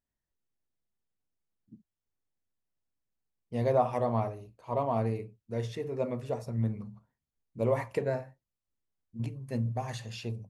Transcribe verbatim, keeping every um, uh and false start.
يا جدع حرام عليك، حرام عليك، ده الشتا ده مفيش احسن منه. ده الواحد كده جدا بعشق الشتا.